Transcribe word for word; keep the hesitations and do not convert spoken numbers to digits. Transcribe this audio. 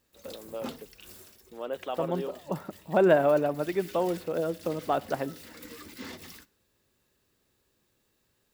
ما نطلع بره دي ولا ولا ما تيجي نطول شويه اصلا ونطلع الساحل.